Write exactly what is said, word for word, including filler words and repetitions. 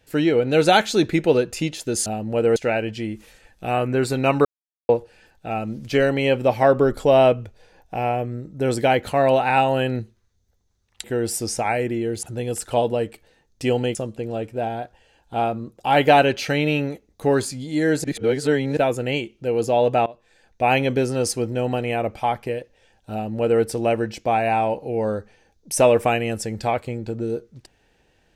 for you. And there's actually people that teach this, um, whether it's strategy. Um, there's a number of people, um, Jeremy of the Harbor Club. Um, there's a guy, Carl Allen, Society, or something it's called, like Deal Make, something like that. Um, I got a training course years ago, in two thousand eight, that was all about buying a business with no money out of pocket, um, whether it's a leveraged buyout or seller financing, talking to the